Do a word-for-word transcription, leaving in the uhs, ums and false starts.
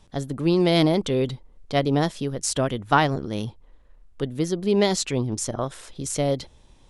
As the green man entered, Daddy Matthew had started violently, but visibly mastering himself, he said,